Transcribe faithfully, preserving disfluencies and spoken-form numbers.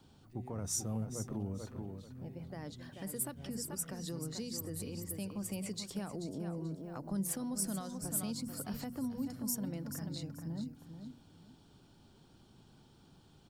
o coração vai para o outro. É verdade. Mas você sabe que os, os cardiologistas, eles têm consciência de que a, o, o, a condição emocional do paciente afeta muito o funcionamento cardíaco, né?